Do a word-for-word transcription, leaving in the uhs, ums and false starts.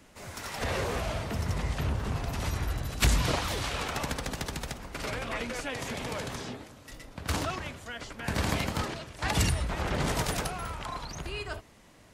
Laying sentry. Loading fresh man.